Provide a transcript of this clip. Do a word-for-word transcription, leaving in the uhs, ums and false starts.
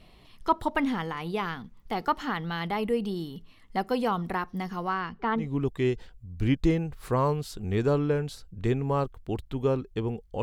ก็พบปัญหาหลายอย่างแต่ก็ผ่านมาได้ด้วยดีแล้วก็ยอมรับนะคะว่าการএগুলোকে Britain, France, Netherlands, Denmark, Portugal এবং